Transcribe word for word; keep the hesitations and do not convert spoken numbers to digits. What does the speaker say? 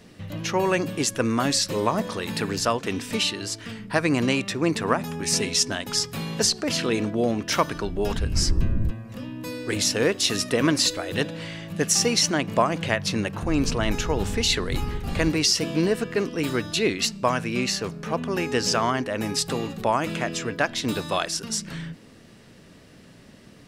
Trawling is the most likely to result in fishes having a need to interact with sea snakes, especially in warm tropical waters. Research has demonstrated that sea snake bycatch in the Queensland trawl fishery can be significantly reduced by the use of properly designed and installed bycatch reduction devices